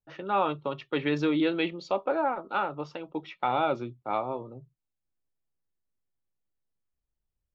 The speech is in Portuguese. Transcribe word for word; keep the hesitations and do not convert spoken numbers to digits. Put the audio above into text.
final. Então, tipo, às vezes eu ia mesmo só para, ah, vou sair um pouco de casa e tal, né?